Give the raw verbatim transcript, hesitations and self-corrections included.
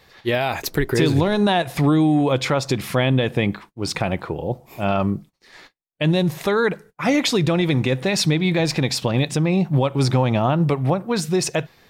Yeah, it's pretty crazy. To learn that through a trusted friend, I think was kind of cool. Um, and then third, I actually don't even get this. Maybe you guys can explain it to me, what was going on. But what was this at